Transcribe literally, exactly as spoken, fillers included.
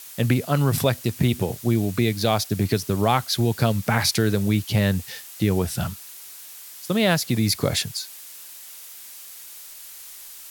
and be unreflective people, we will be exhausted because the rocks will come faster than we can deal with them. So let me ask you these questions.